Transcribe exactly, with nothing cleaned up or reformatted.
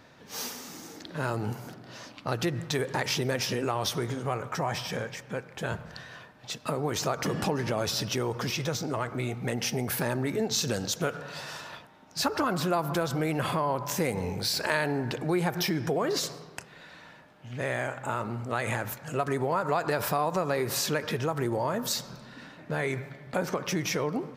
Um, I did do, actually mention it last week as well at Christchurch, but uh, I always like to apologise to Jill because she doesn't like me mentioning family incidents. But sometimes love does mean hard things, and we have two boys. They're, um, they have a lovely wife. Like their father, they've selected lovely wives. They've both got two children.